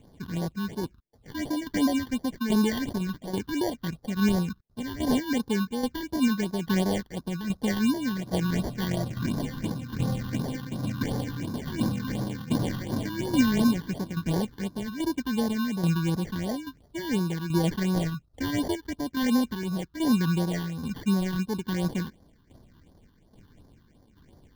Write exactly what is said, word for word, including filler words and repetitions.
Gratitud. Suasana pandang fisik menjelas yang sekali terlihat bercermin. Kadang-kadang berkumpul tanpa menjaga jarak atau bercermin menggunakan masker. Cermin yang lain bersifat tempat pada hari ketiga Ramadan di Yerusalem yang lain dari biasanya. Kawasan kota tuanya terlihat paling benderang. Semua lampu di kawasan